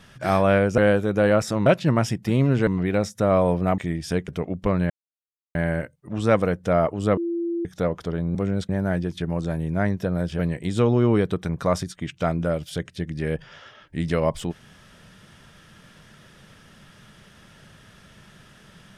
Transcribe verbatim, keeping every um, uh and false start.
Ale teda ja som začnem asi tým, že vyrastal v náboženskej sekte, to úplne uzavretá, uzavretá, o ktorej boženské nenájdete moc ani na internete, izolujú. Je to ten klasický štandard v sekte, kde ide o absolútne